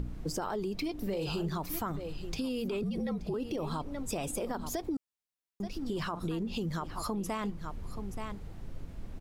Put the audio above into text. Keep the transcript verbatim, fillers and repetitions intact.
Rõ lý thuyết về hình học phẳng thì đến những năm cuối tiểu học, trẻ sẽ gặp rất nhiều khi học đến hình học không gian.